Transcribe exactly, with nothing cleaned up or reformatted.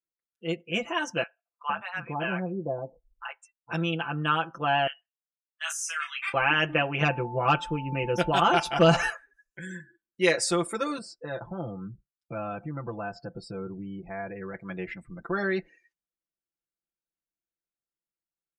It it has been. Glad to have, glad you, back. to have you back. I, I mean, I'm not glad necessarily glad that we had to watch what you made us watch, but yeah. So for those at home, uh, if you remember last episode, we had a recommendation from McCrary.